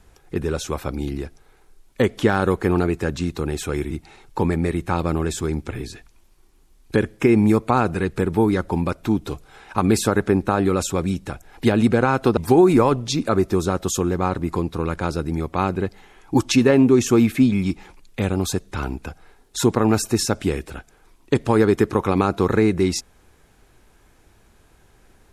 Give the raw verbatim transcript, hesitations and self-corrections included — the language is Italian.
e della sua famiglia. È chiaro che non avete agito nei suoi ri come meritavano le sue imprese. Perché mio padre per voi ha combattuto, ha messo a repentaglio la sua vita, vi ha liberato da... Voi oggi avete osato sollevarvi contro la casa di mio padre, uccidendo i suoi figli, erano settanta, sopra una stessa pietra, e poi avete proclamato re dei...